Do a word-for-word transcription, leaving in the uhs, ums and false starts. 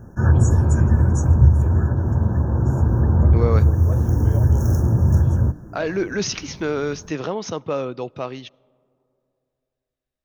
Ouais, ouais. Ah, le, le cyclisme, euh, c'était vraiment sympa euh, dans Paris.